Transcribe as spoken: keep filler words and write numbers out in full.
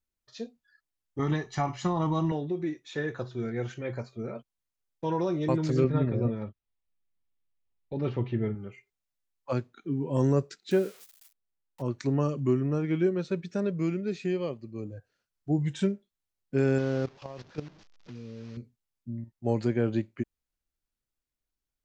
için böyle çarpışan arabaların olduğu bir şeye katılıyor, yarışmaya katılıyorlar. Sonra oradan yeni limuzin Hatırladım falan ya. kazanıyor. O da çok iyi bölümdür. Bak anlattıkça aklıma bölümler geliyor. Mesela bir tane bölümde şey vardı böyle. Bu bütün eee, parkın eee Mordecai Rigby